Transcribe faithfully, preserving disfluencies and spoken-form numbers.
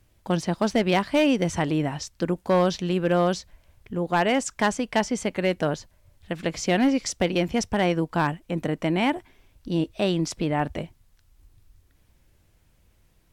consejos de viaje y de salidas, trucos, libros, lugares casi casi secretos, reflexiones y experiencias para educar, entretener y, e inspirarte.